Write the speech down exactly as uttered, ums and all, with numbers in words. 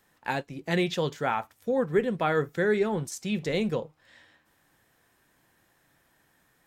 at the N H L draft, forward written by our very own Steve Dangle.